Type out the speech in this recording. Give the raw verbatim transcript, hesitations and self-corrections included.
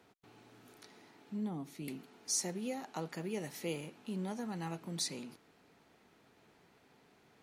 No, fill, sabia el que havia de fer i no demanava consell.